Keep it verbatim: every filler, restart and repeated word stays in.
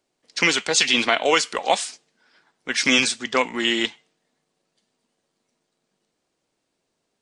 tumor suppressor genes might always be off, which means we don't we